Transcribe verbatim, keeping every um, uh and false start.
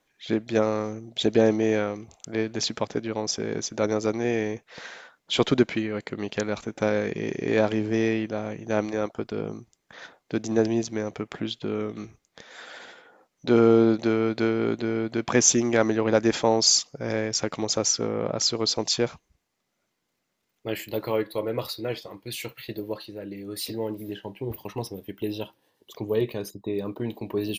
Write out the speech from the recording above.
J'ai bien, j'ai bien aimé euh, les, les supporter durant ces, ces dernières années, et surtout depuis ouais, que Mikel Arteta est, est arrivé, il a, il a amené un peu de, de dynamisme et un peu plus de, de, de, de, de- de pressing, à améliorer la défense, et ça commence à se, à se ressentir. Ouais, je suis d'accord avec toi. Même Arsenal, j'étais un peu surpris de voir qu'ils allaient aussi loin en Ligue des Champions. Franchement, ça m'a fait plaisir. Parce qu'on voyait que c'était un peu une composition